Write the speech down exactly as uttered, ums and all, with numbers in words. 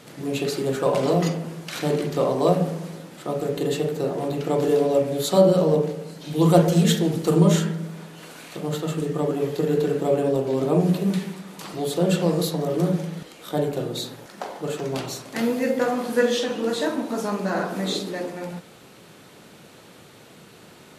Меньше всего шо Allah, шайт ите Allah, шакыр келешекте андай проблемалар болса да, Allah булырга тиеш, ул тормыш, тормышта шундый проблема, төрле-төрле проблемалар булырга мөмкин. Булса, иншалла, без аларны хәл итәбез. Борчылмагыз. Ә инде тагын төзелешләр булачакмы Казанда мәчетләрнең?